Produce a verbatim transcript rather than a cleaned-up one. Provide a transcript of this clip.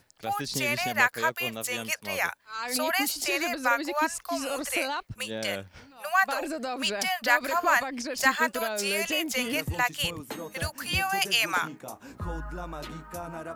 Klasycznie wiśnia Bakayoko na Wijam Smogu. Ale nie musicie, żeby zrobić jakiś skiz or slap? Nie. Bardzo dobrze. Dobry chłopak, grzeczny, kulturalny. Dzięki.